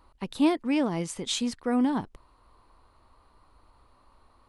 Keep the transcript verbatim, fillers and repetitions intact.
I can't realize that she's grown up.